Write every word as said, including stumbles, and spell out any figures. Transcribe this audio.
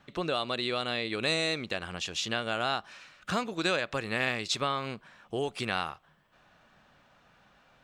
日本ではあまり言わないよねみたいな話をしながら、韓国ではやっぱりね一番大きな